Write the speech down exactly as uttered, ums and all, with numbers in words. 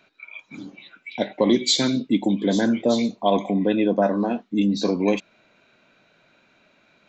Actualitzen i complementen el Conveni de Berna i introdueixen